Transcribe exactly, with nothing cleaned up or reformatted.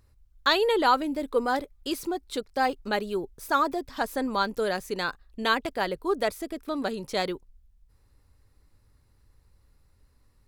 అయిన లావెందర్ కుమార్, ఇస్మత్ చుగ్తాయ్ మరియు సాదత్ హసన్ మాంతో రాసిన నాటకాలకు దర్శకత్వం వహించారు.